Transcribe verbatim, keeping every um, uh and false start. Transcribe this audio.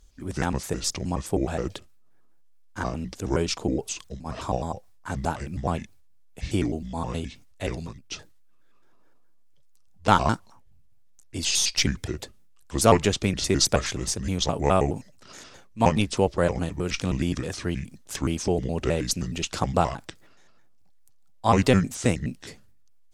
with the amethyst on my forehead, and the rose quartz on my heart, and that it might heal my ailment. That is stupid, because I'd just been to see a specialist, and he was like, well, might need to operate on it, we're just going to leave it three, three, four more days and then just come back. I don't think